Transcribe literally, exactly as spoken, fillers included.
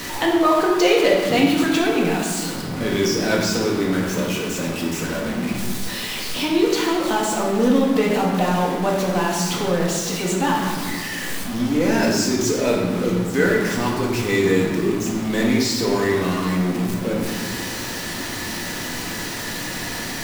And welcome, David. Thank you for joining us. It is absolutely my pleasure. Thank you for having me. Can you tell us a little bit about what The Last Tourist is about? Yes, it's a, a very complicated, it's many storyline, but